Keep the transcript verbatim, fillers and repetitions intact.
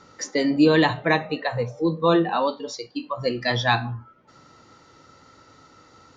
extendió las prácticas de fútbol a otros equipos del Callao.